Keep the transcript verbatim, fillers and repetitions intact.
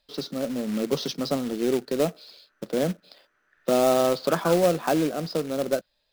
يبصش ما يبصش مثلا لغيره كده، فاهم؟ فالصراحه هو الحل الامثل ان انا بدات